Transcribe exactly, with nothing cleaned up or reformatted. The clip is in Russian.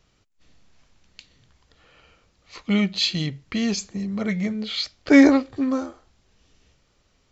включи песни моргенштерна